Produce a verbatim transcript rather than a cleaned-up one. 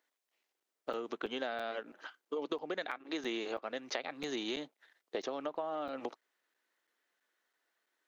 Ừ, kiểu như là tôi tôi không biết nên ăn cái gì hoặc là nên tránh ăn cái gì ấy, để cho nó có mục